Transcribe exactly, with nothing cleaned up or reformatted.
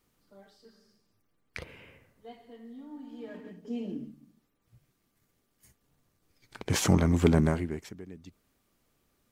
Verses. Let the new year begin. Laissons la nouvelle année arriver avec ses bénédictions.